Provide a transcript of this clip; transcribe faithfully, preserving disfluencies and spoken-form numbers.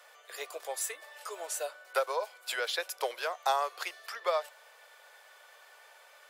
Récompensé? Comment ça? D'abord, tu achètes ton bien à un prix plus bas.